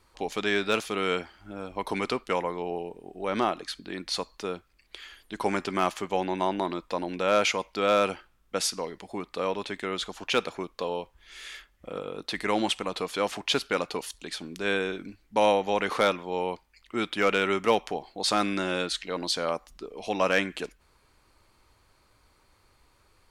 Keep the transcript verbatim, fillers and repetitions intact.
på. För det är ju därför du eh, har kommit upp i A-lag och, och är med. Liksom. Det är ju inte så att eh, du kommer inte med för att vara någon annan. Utan om det är så att du är bäst i laget på att skjuta, ja då tycker jag du ska fortsätta skjuta. Och eh, tycker du om att spela tufft, ja fortsätt spela tufft. Liksom. Det är bara vara dig själv och ut och gör det du är bra på. Och sen eh, skulle jag nog säga att hålla det enkelt.